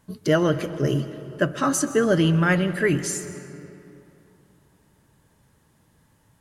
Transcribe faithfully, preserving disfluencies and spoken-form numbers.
Delicately, the possibility might increase.